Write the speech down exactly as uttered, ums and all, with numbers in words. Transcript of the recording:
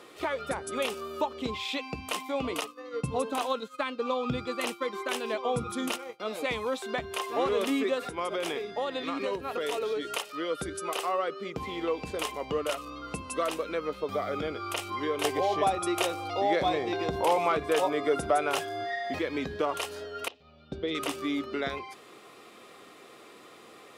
Character, you ain't fucking shit. You feel me? Hold tight all the standalone niggas, ain't afraid to stand on their own too. You know what I'm saying? Respect all Real the leaders. Six, my all the leaders, not, no not the followers. Shit. Real six, my R I P T-Loke sent my brother. Gone but never forgotten, innit? Real nigga all shit. All my niggas, all my me? niggas. All my dead oh. niggas, banner. You get me, Dust, Baby D, Blank.